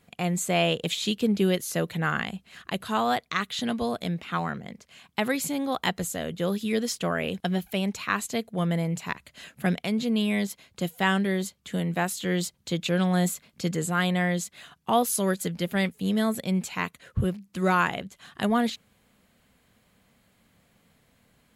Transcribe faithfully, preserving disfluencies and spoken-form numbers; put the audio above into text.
and say, if she can do it, so can I. I call it actionable empowerment. Every single episode, you'll hear the story of a fantastic woman in tech, from engineers to founders to investors to journalists to designers, all sorts of different females in tech who have thrived. I want to